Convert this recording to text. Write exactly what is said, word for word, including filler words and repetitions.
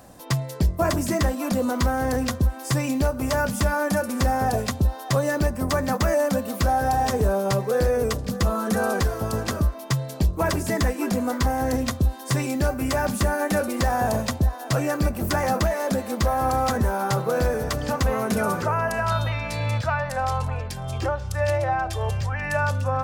Why be saying that you in my mind? Say you no be option, no be lie. Oh yeah, make it run away, make it fly away. Oh no, no, no. Why be saying that you in my mind? Say you no be option, no be lie. Oh yeah, make it fly away, make it run away. So make oh, no. you call on me, call on me. You don't say I go pull up on